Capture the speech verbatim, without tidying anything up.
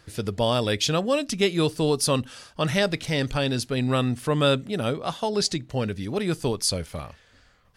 for the by-election. I wanted to get your thoughts on on how the campaign has been run from a, you know, a holistic point of view. What are your thoughts so far?